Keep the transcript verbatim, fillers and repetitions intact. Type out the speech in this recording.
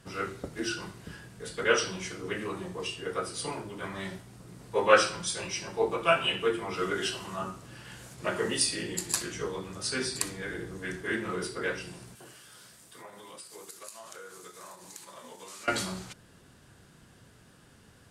вже підпишемо розпорядження щодо виділення коштів. Яка це сума буде, ми побачимо сьогоднішнього клопотання і потім вже вирішимо на, на комісії, після чого на сесії відповідно розпорядження. Тому, будь ласка, водоканал обленерго.